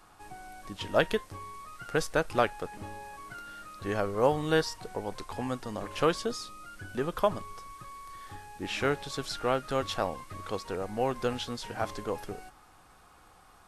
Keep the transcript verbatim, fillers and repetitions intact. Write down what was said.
Did you like it? Press that like button. Do you have your own list or want to comment on our choices? Leave a comment. Be sure to subscribe to our channel because there are more dungeons we have to go through.